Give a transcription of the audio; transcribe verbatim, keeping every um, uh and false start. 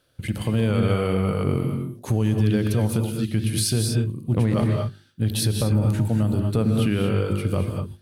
Depuis le premier euh, courrier des lecteurs, en fait, tu dis que tu sais où tu oui, vas, oui. mais que tu sais pas non plus combien de tomes tu, euh, tu vas.